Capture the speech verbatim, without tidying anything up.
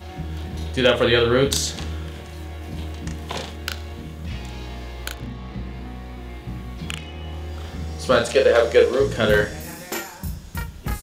Do that for the other roots. That's why it's good to have a good root cutter.